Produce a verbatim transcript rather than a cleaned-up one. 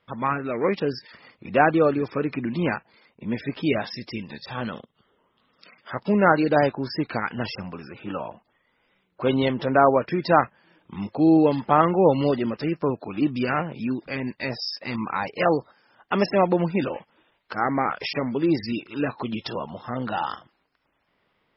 habari la Reuters, idadi ya waliofariki dunia imefikia sitini na tano. Hakuna aliyedai kuhusika na shambulizi hilo. Kwenye mtandao wa Twitter, mkuu wa mpango wa Umoja Mataifa huko Libya, U N S M I L, amesema bomu hilo kama shambulizi la kujitoa muhanga.